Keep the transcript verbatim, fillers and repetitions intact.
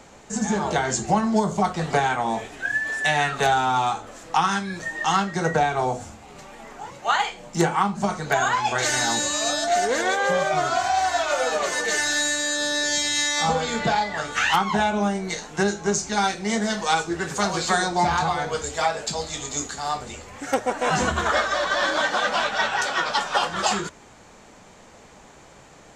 This is it, guys. One more fucking battle, and uh, I'm I'm gonna battle. What? Yeah, I'm fucking battling what? right now. Who are you battling? I'm battling this, this guy. Me and him, uh, we've been friends a very long time. With the guy that told you to do comedy.